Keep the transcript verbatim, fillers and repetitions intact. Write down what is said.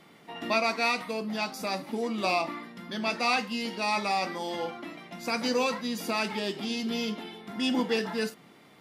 Paragato myak santula, mematagi galano, sa dirodi sa gegini, bimu bendes